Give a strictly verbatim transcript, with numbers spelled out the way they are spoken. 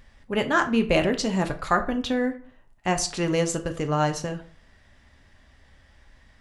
"Would it not be better to have a carpenter?" asked Elizabeth Eliza.